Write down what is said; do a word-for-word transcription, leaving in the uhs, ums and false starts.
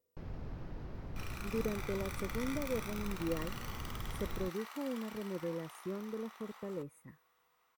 Durante la Segunda Guerra Mundial se produjo una remodelación de la fortaleza.